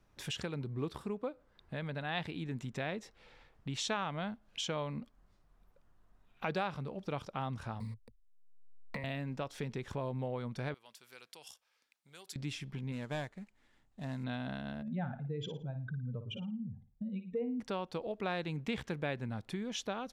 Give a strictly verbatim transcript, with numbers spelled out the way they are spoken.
verschillende bloedgroepen, hè, met een eigen identiteit, die samen zo'n uitdagende opdracht aangaan. En dat vind ik gewoon mooi om te hebben, want we willen toch multidisciplinair werken. En uh, ja, in deze opleiding kunnen we dat dus aanbieden. Ik denk dat de opleiding dichter bij de natuur staat.